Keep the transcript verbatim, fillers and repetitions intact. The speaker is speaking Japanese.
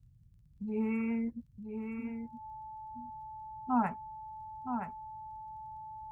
へえ、へえ。はい、はい。